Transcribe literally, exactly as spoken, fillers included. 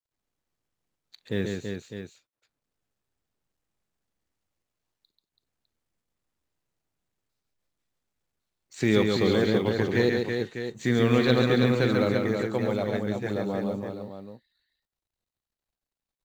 Es, es, es. Sí, obsoleto, porque es que, que si uno ya no tiene un celular, pierde como la mente de la mano.